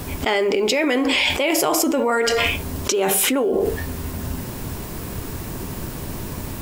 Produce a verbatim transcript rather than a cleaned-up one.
And in German, there's also the word der Floh.